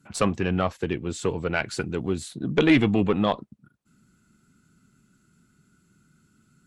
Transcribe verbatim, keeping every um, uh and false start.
something enough that it was sort of an accent that was believable, but not